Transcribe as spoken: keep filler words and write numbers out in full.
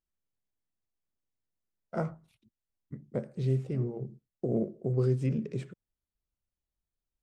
Ah, bah, j'ai été au, au, au Brésil et je peux